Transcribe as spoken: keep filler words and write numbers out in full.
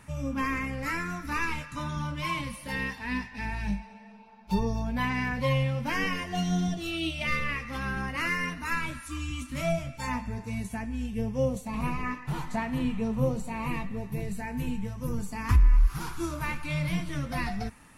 O balão vai começar. Dona deu valor e agora vai se estreitar. Porque essa amiga eu vou sarrar, essa amiga eu vou sarrar, porque essa amiga eu vou sarrar. Tu vai querer jogar.